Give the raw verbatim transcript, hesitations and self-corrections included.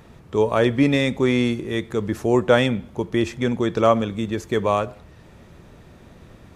तो आई बी ने कोई एक बिफोर टाइम को पेशगी उनको इतला मिल गई, जिसके बाद